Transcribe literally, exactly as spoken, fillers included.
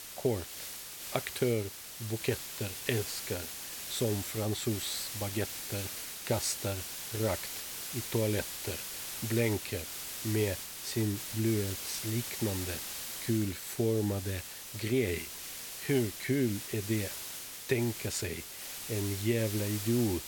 kort, aktör, buketter, älskar, som fransos, baguetter, kastar rakt i toaletter, blänker med sin bluetsliknande, kulformade grej. Hur kul är det? Tänka sig en jävla idiot